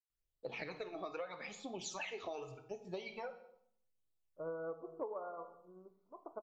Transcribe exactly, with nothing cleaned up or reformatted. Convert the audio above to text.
الحاجات المهدرجه بحسه مش صحي خالص، بتحس زي كده؟ أه بص، هو مش نقطة